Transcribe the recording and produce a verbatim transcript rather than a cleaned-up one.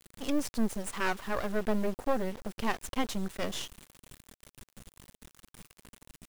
Instances have, however, been recorded of cats catching fish.